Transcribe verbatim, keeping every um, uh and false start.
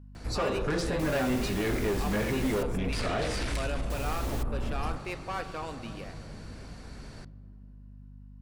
So the first thing that I need to do is measure the opening size. परंपरा पशाक ते भाषा होंदी है